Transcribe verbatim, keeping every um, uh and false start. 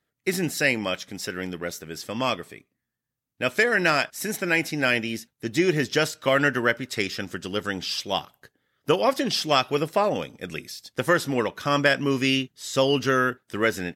isn't saying much considering the rest of his filmography. Now, fair or not, since the nineteen nineties, the dude has just garnered a reputation for delivering schlock. Though often schlock with the following, at least. The first Mortal Kombat movie, Soldier, the Resident